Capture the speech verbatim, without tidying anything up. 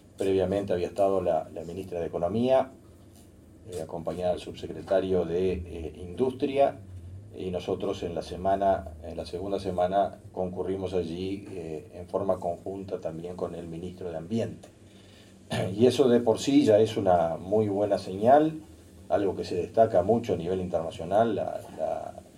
Previamente había estado la, la ministra de Economía, eh, acompañada del subsecretario de eh, Industria, y nosotros en la semana, en la segunda semana concurrimos allí eh, en forma conjunta también con el ministro de Ambiente. Y eso de por sí ya es una muy buena señal, algo que se destaca mucho a nivel internacional, la, la,